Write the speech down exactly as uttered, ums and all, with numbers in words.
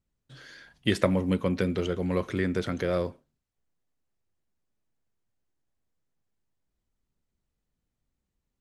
y estamos muy contentos de cómo los clientes han quedado.